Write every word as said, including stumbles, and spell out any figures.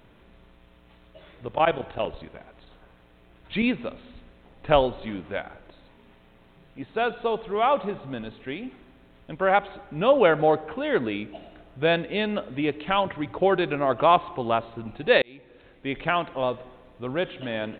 The Bible tells you that. Jesus tells you that. He says so throughout his ministry, and perhaps nowhere more clearly than in the account recorded in our gospel lesson today, the account of the rich man